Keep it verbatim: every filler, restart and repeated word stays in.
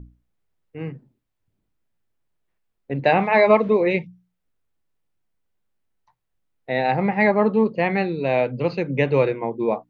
مم. انت اهم حاجه برضو ايه؟ آه، اهم حاجه برضو تعمل آه، دراسه جدوى للموضوع.